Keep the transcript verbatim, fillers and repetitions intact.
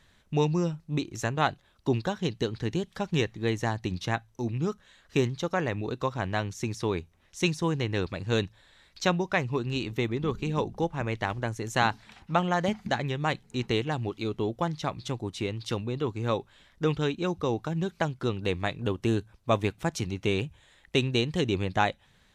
Mùa mưa bị gián đoạn cùng các hiện tượng thời tiết khắc nghiệt gây ra tình trạng úng nước, khiến cho các loài muỗi có khả năng sinh sôi, sinh sôi nảy nở mạnh hơn. Trong bối cảnh hội nghị về biến đổi khí hậu cốp hai mươi tám đang diễn ra, Bangladesh đã nhấn mạnh y tế là một yếu tố quan trọng trong cuộc chiến chống biến đổi khí hậu, đồng thời yêu cầu các nước tăng cường đẩy mạnh đầu tư vào việc phát triển y tế. Tính đến thời điểm hiện tại,